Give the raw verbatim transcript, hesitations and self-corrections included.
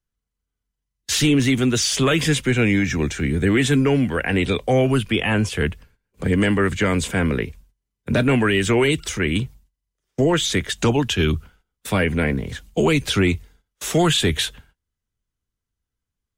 seems even the slightest bit unusual to you, there is a number and it'll always be answered by a member of John's family. And that number is oh eight three, four six two two, five nine eight. oh eight three, four six